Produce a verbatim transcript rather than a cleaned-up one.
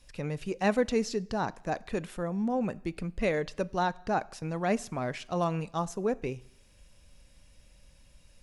Kim, if you ever tasted duck that could for a moment be compared to the black ducks in the rice marsh along the Ossawippi.